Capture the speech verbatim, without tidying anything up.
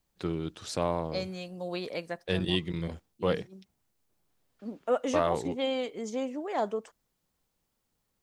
de tout ça. euh, Énigme, oui, exactement. Énigme. Ouais. Et- Euh, Je Bah, pense que oh, j'ai j'ai joué à d'autres